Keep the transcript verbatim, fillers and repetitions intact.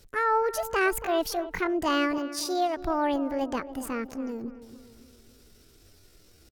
Oh, just ask her if she'll come down and cheer a poor invalid up this afternoon.